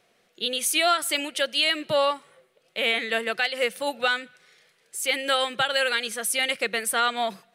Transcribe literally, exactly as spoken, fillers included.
Inició hace mucho tiempo en los locales de F U C B A M, siendo un par de organizaciones que pensábamos